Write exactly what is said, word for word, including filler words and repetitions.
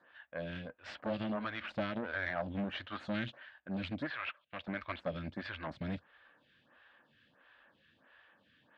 eh, se pode ou não manifestar em algumas situações nas notícias, mas supostamente quando se dá notícias não se manifesta.